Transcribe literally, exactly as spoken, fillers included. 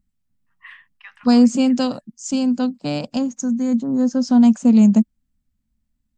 ¿Qué otro Pues hobby tienes? siento, siento que estos días lluviosos son excelentes.